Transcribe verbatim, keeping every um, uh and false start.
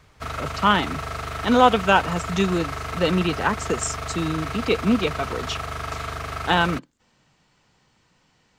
of time. And a lot of that has to do with the immediate access to media, media coverage. Um,